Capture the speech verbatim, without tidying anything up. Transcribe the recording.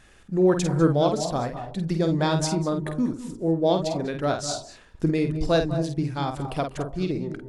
Nor to her modest eye did the young man seem uncouth or wanting in address. The maid pled in his behalf and kept repeating,